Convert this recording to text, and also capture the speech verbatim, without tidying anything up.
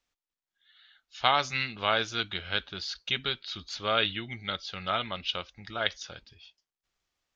Phasenweise gehörte Skibbe zu zwei Jugendnationalmannschaften gleichzeitig.